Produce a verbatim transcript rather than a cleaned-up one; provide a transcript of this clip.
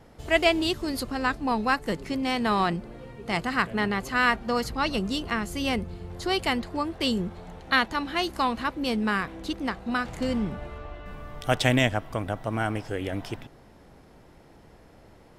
ประเด็นนี้คุณสุภลักษณ์มองว่าเกิดขึ้นแน่นอนแต่ถ้าหากนานาชาติโดยเฉพาะอย่างยิ่งอาเซียนช่วยกันท้วงติ่งอาจทำให้กองทัพเมียนมาคิดหนักมากขึ้นใช่แน่ครับกองทัพพม่าไม่เคยยังคิด